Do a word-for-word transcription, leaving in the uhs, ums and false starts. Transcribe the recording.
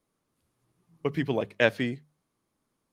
But people like Effie,